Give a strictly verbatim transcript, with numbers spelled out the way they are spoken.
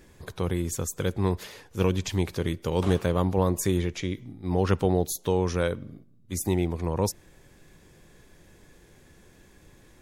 ktorí sa stretnú s rodičmi, ktorí to odmietajú v ambulancii, že či môže pomôcť to, že by s nimi možno roz...